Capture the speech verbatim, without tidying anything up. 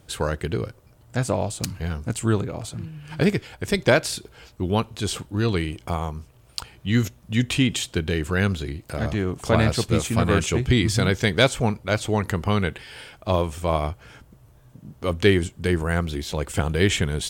is where I could do it. That's awesome. Yeah, that's really awesome. I think I think that's the one. Just really, um, you've you teach the Dave Ramsey. Uh, I do class, financial piece, the financial University. piece, mm-hmm. and I think that's one. That's one component of uh, of Dave Dave Ramsey's like foundation is